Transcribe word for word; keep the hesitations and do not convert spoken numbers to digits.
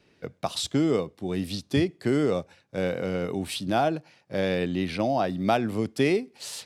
parce que pour éviter que, euh, euh, au final, euh, les gens aillent mal voter.